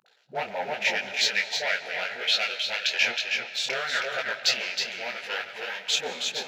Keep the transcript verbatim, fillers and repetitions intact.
One moment she had been sitting quietly on her side of the partition, stirring her cup of tea with one of her warm spoons.